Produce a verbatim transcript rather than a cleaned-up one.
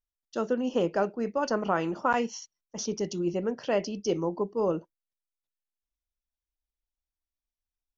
Doeddwn i heb gael gwybod am rain chwaith, felly dydw i ddim yn credu dim o gwbl.